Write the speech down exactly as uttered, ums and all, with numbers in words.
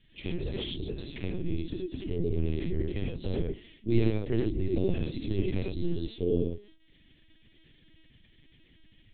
transactions can be sustainable in your account. So we have currently the last two customers for